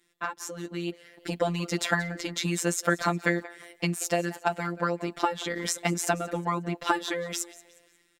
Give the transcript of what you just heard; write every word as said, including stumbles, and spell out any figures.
Absolutely. People need to turn to Jesus for comfort instead of other worldly pleasures, and some of the worldly pleasures